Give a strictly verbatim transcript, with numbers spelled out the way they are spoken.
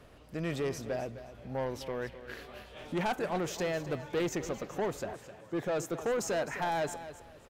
The new Jace is bad. Moral of the story. You have to understand the basics of the core set, because the core set has